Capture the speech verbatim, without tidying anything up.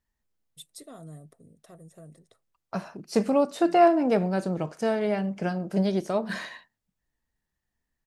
쉽지가 않아요. 본 다른 사람들도. 아, 집으로 음. 초대하는 게 뭔가 좀 럭셔리한 그런 분위기죠.